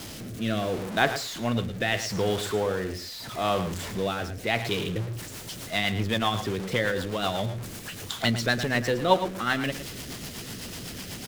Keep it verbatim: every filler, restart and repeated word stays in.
you know, that's one of the best goal scorers of the last decade. And he's been onto a tear as well. And Spencer Knight says, nope, I'm going to